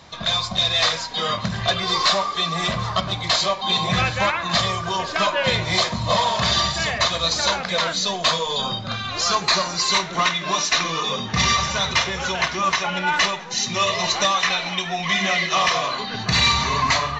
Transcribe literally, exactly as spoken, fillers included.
Bounce that ass, girl. I get it crump in here. I think it's up in here. Front in here, we'll pump in here. Oh, so good, so ghetto, so hood. So gully, so grimy, what's good? Outside the Benz on dubs, I'm in the club with the snug. Don't start nothing, it won't be nothing, uh.